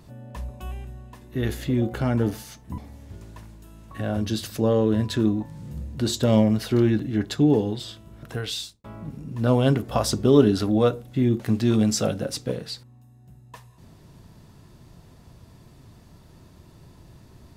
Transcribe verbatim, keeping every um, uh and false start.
If you kind of uh, just flow into the stone through your tools, there's no end of possibilities of what you can do inside that space.